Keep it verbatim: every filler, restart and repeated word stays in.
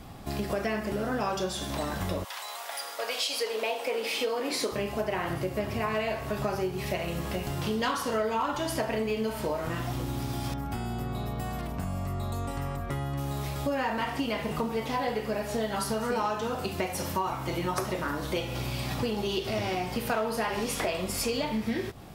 Il quadrante dell'orologio a supporto. Ho deciso di mettere i fiori sopra il quadrante per creare qualcosa di differente. Il nostro orologio sta prendendo forma. Ora Martina, per completare la decorazione del nostro orologio, sì, il pezzo forte, le nostre malte, quindi eh, ti farò usare gli stencil. Mm-hmm.